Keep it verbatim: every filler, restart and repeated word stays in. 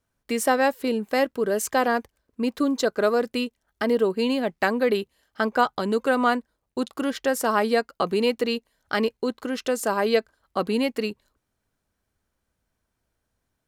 तिसाव्या Filmfare पुरस्कारांत Mithun Chakraborty आनी रोहिणी हट्टांगडी हांकां अनुक्रमान उत्कृश्ट सहाय्यक अभिनेत्री आनी उत्कृश्ट सहाय्यक अभिनेत्री